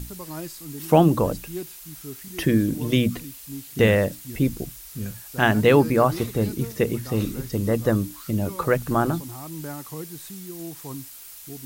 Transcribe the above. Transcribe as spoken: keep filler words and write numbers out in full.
from God to lead their people. Yeah. And they will be asked if they if they if they if they led them in a correct manner.